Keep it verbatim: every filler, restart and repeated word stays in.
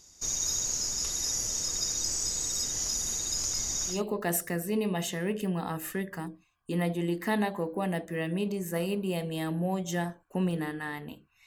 Iliyoko kaskazini mashariki mwa Afrika inajulikana kwa kuwa na piramidi zaidi ya mia moja kumi na nane.